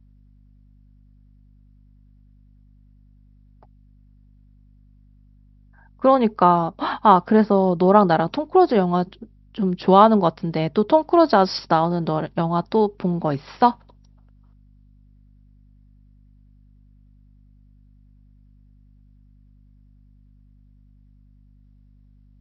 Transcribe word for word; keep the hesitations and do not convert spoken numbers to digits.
그러니까 아 그래서 너랑 나랑 톰 크루즈 영화 좀, 좀 좋아하는 것 같은데 또 톰 크루즈 아저씨 나오는 너 영화 또 본 거 있어?